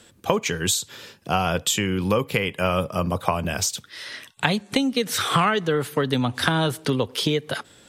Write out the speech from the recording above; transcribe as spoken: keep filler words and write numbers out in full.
poachers uh, to locate a, a macaw nest? I think it's harder for the macaws to locate